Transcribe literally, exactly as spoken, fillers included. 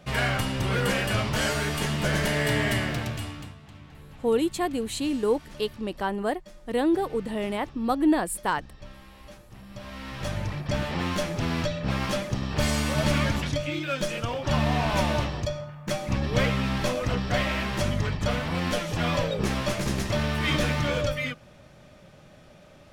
होळीच्या दिवशी लोक एकमेकांवर रंग उधळण्यात मग्न असतात.